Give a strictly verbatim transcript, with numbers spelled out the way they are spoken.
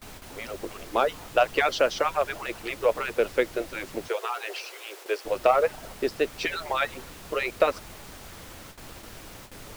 mijlocul lunii mai, dar chiar și așa avem un echilibru aproape perfect între funcționare și dezvoltare. Este cel mai proiectat